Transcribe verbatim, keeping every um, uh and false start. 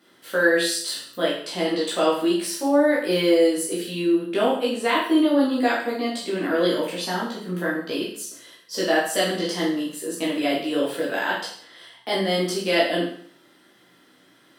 first like ten to twelve weeks for is if you don't exactly know when you got pregnant, to do an early ultrasound to confirm dates. So that's seven to ten weeks is going to be ideal for that. And then to get an